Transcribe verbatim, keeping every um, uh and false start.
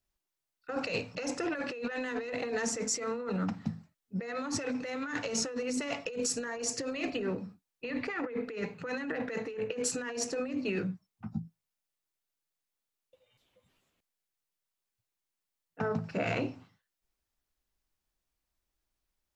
Ok, esto es lo que iban a ver en la sección uno. Vemos el tema, eso dice, it's nice to meet you. You can repeat, pueden repetir, it's nice to meet you. Ok.